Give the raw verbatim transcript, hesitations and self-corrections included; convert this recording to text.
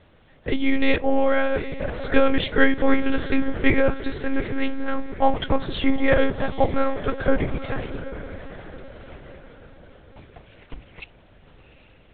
a unit or a skirmish group or even a single figure, just send us an email, multiboxstudio at hotmail dot co dot uk.